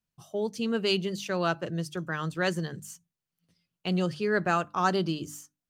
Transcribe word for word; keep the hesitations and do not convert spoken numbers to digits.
A whole team of agents show up at Mister Brown's residence, and you'll hear about oddities